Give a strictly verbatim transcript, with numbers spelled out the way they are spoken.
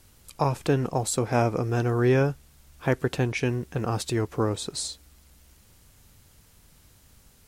Often also have amenorrhea, hypertension, and osteoporosis.